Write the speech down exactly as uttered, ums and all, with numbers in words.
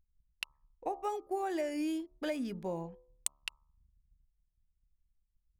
Woƒe ŋkuwo le ɣi kple yibɔ.